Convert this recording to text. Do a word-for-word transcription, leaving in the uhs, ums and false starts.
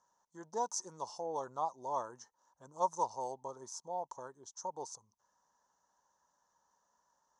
Your debts in the whole are not large, and of the whole but a small part is troublesome.